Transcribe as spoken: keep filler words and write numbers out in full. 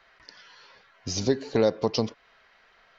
Zwykle początkujący